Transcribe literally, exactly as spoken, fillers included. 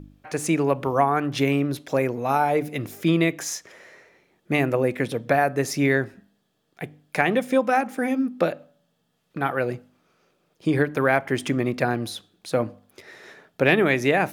to see LeBron James play live in Phoenix. Man, the Lakers are bad this year. I kind of feel bad for him, but not really. He hurt the Raptors too many times. So, but anyways, yeah,